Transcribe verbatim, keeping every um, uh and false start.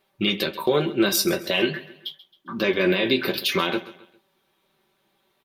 Ni tako nasmeten, da ga ne bi krčmar